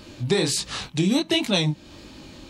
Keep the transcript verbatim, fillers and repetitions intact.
this, do you think